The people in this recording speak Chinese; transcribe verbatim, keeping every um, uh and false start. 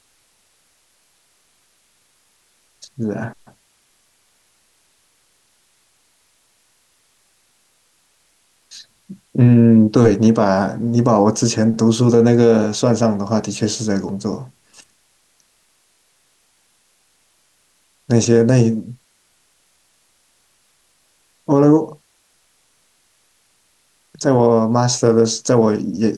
是啊，嗯，对，你把你把我之前读书的那个算上的话，的确是在工作。那些那我那个在我 master 的时，在我研